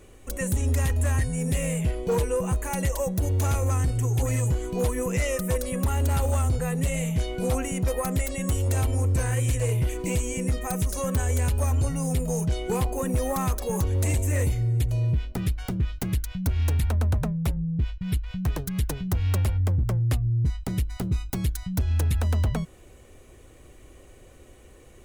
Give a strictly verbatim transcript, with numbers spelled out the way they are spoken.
Tezingatanine olo akale okupa wantu uyu uyu eve ni mwana wangane kulibe kwa mene ninga mutaile iyi ni mpafu zona ya kwa mulungu wako ni wako ite